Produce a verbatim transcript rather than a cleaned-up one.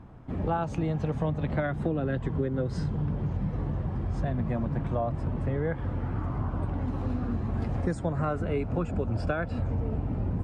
Lastly, into the front of the car, full electric windows. Same again with the cloth interior. This one has a push button start.